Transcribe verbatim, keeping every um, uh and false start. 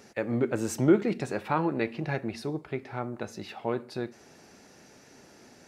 Also es ist möglich, dass Erfahrungen in der Kindheit mich so geprägt haben, dass ich heute